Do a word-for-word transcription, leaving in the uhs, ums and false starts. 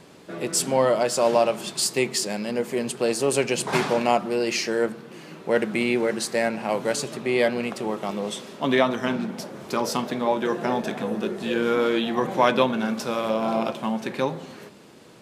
It's more, I saw a lot of stakes and interference plays. Those are just people not really sure of where to be, where to stand, how aggressive to be, and we need to work on those. On the other hand, it tells something about your penalty kill, that you, you were quite dominant uh, at penalty kill.